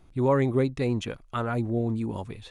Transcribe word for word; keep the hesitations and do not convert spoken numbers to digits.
You are in great danger, and I warn you of it.